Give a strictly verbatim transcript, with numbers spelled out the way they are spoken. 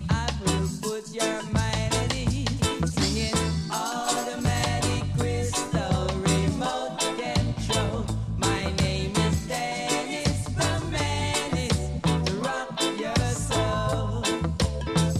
I will put your mind at ease, singing automatic crystal remote control. My name is Dennis from Menace to rock your soul.